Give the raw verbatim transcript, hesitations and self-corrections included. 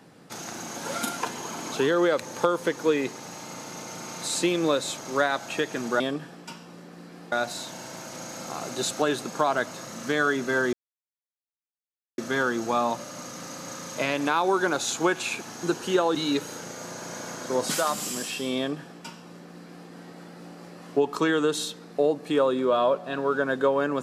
So here we have perfectly seamless wrapped chicken breast. Uh, displays the product very, very, very well. And now we're going to switch the P L beef. So we'll stop the machine. We'll clear this old P L U out, and we're going to go in with